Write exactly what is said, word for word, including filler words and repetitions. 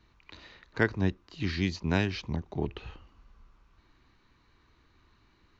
как найти жизнь знаешь на код